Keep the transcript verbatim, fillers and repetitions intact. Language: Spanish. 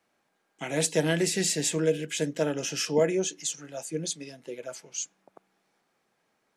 Para este análisis se suele representar a los usuarios y sus relaciones mediante grafos.